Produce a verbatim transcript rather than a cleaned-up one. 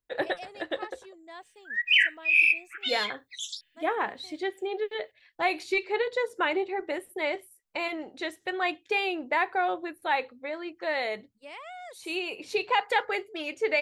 and, and it cost you nothing to mind your business. Yeah. Like, yeah. Nothing. She just needed it. Like, she could have just minded her business and just been like, dang, that girl was like really good. Yes. She she kept up with me today